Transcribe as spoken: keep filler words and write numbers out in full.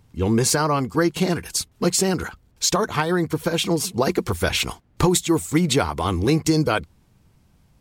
you'll miss out on great candidates like Sandra. Start hiring professionals like a professional. Post your free job on linkedin dot com.